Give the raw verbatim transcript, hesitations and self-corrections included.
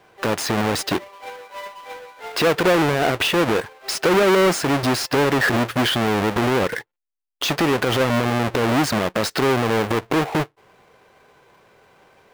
Кацинности. Театральная общага стояла среди старых лип Вишневого бульвара. Четыре этажа монументализма, построенного в эпоху